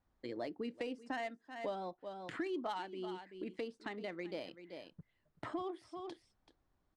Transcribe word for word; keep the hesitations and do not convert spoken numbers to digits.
Like we like FaceTime, FaceTime, well, well pre-Bobby, we FaceTimed every day. Every day. Post, post